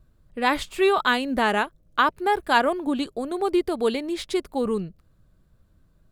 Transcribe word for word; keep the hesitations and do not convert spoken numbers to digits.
রাষ্ট্রীয় আইন দ্বারা আপনার কারণগুলি অনুমোদিত বলে নিশ্চিত করুন।